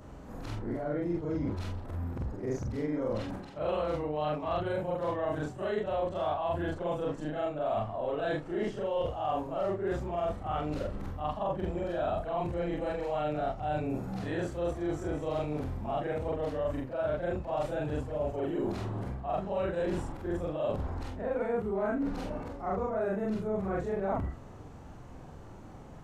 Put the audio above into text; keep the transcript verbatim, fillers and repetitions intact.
We are ready for you. Let's get it on. Hello everyone, I'm doing photography straight out uh, of this concert Uganda. I would like to wish you all a Merry Christmas and a Happy New Year. Come twenty twenty-one uh, and this festive season, market photography got a ten percent discount for you. Happy holidays, peace and love. Hello everyone, I go by the name of Macheda.